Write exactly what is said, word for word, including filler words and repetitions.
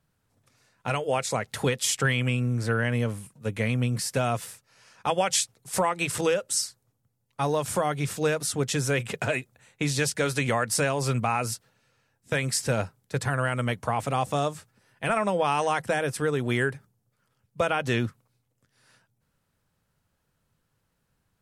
I don't watch like Twitch streamings or any of the gaming stuff. I watch Froggy Flips. I love Froggy Flips, which is a, a he just goes to yard sales and buys things to, to turn around and make profit off of. And I don't know why I like that. It's really weird, but I do.